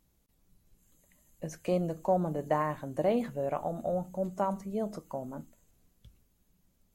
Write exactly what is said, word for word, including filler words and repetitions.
It kin de kommende dagen dreech wurde om oan kontant jild te kommen.